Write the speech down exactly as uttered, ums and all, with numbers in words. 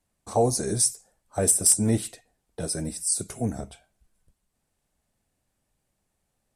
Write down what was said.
Hause ist, heißt das nicht, dass er nichts zu tun hat.